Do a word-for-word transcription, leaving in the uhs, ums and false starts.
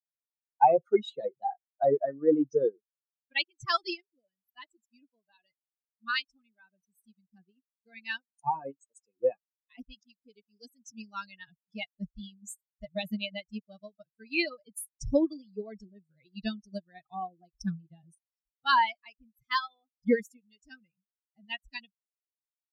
I appreciate that. I, I really do. But I can tell the influence. That's what's beautiful about it. My Tony Robbins was Stephen Covey growing up. Ah, interesting, yeah. I think you could, if you listen to me long enough, get the themes that resonate at that deep level. But for you, it's totally your delivery. You don't deliver at all like Tony does. But I can tell you're a student of Tony. And that's kind of